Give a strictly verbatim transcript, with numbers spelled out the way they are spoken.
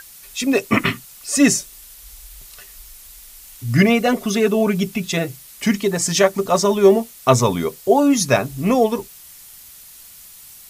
Şimdi siz güneyden kuzeye doğru gittikçe Türkiye'de sıcaklık azalıyor mu? Azalıyor. O yüzden ne olur?